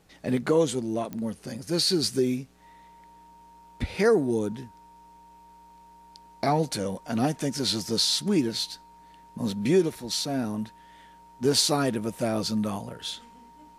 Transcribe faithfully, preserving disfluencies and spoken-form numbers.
And it goes with a lot more things. This is the Pearwood alto, and I think this is the sweetest, most beautiful sound this side of a thousand dollars.